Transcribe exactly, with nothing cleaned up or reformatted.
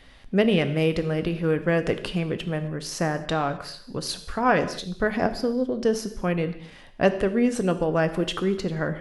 Many a maiden lady who had read that Cambridge men were sad dogs was surprised and perhaps a little disappointed at the reasonable life which greeted her.